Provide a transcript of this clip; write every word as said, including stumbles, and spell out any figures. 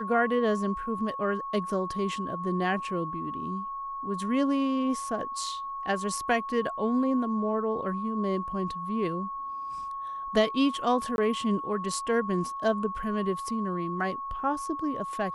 regarded as improvement or exaltation of the natural beauty, was really such as respected only in the mortal or human point of view, that each alteration or disturbance of the primitive scenery might possibly affect